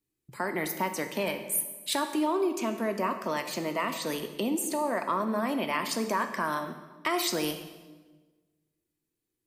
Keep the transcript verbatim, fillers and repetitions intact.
Partners Pets or Kids. Shop the all-new Temper-Adapt collection at Ashley, in-store or online at ashley dot com. Ashley.